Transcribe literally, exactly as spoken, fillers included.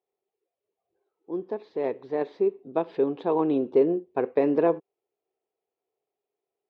Un tercer exèrcit va fer un segon intent per prendre Boulogne.